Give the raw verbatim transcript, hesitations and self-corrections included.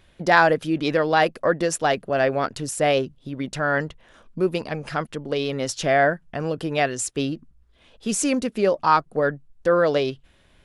"Doubt if you'd either like or dislike what I want to say," he returned, moving uncomfortably in his chair and looking at his feet. He seemed to feel awkward, thoroughly.